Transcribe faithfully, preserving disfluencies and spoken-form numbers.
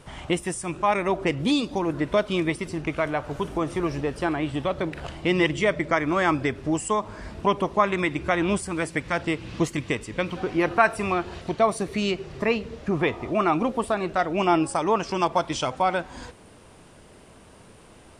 Este să-mi pară rău că dincolo de toate investițiile pe care le-a făcut Consiliul Județean aici, de toată energia pe care noi am depus-o, protocoalele medicale nu sunt respectate cu strictețe. Pentru că, iertați-mă, puteau să fie trei chiuvete. Una în grupul sanitar, una în salon și una poate și afară.